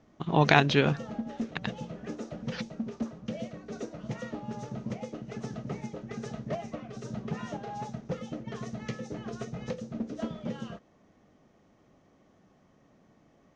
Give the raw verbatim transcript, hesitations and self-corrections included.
我感觉。